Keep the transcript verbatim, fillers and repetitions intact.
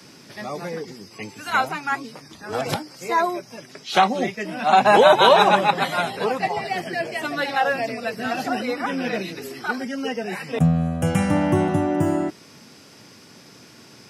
Shahu Shahu